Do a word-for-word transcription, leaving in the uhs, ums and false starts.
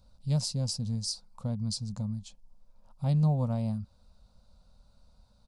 Yes, yes, it is, cried Missus Gummidge. I know what I am.